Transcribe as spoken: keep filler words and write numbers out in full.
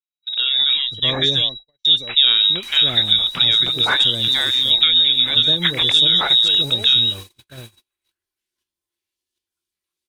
The barrier looks round as the visitor enters the shop, and then with a sudden exclamation lowers down.